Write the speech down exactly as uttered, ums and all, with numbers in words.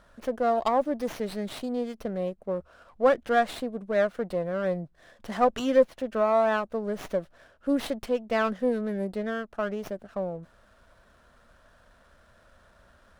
to go, all the decisions she needed to make were what dress she would wear for dinner, and to help Edith to draw out the list of who should take down whom in the dinner parties at home.